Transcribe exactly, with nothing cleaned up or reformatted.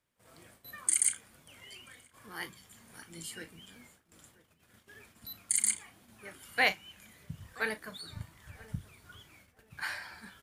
נשוט יפה, כל הכבוד.